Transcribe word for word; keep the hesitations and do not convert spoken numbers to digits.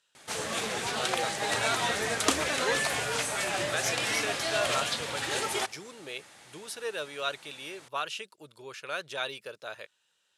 जून में दूसरे रविवार के लिए वार्षिक उद्घोषणा जारी करता है।